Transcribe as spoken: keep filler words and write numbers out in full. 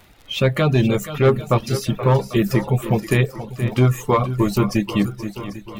Chacun des neuf clubs participants était confronté deux fois aux autres équipes.